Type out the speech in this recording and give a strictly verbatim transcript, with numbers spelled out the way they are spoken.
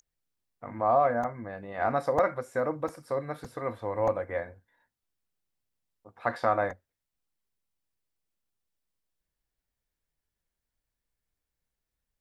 ما اه يا عم، يعني انا اصورك بس يا رب بس تصور نفس الصوره اللي بصورها لك يعني. ما تضحكش عليا.